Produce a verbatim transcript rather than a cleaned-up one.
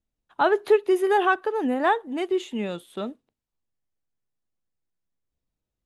Abi Türk diziler hakkında neler ne düşünüyorsun?